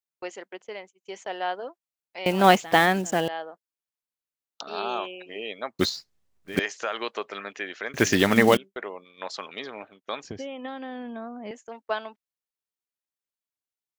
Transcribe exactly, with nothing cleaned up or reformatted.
Pues el pretzel en sí sí es salado, eh, no es tan salado. Ah, Y okey. No, pues, es algo totalmente diferente. Se llaman igual, pero no son lo mismo, entonces. Sí, no, no, no, no, es un pan un